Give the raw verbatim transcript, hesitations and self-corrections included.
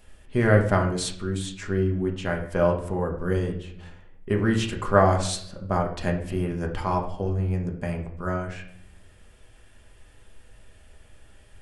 Here I found a spruce tree which I felled for a bridge. It reached across about ten feet at the top, holding in the bank brush.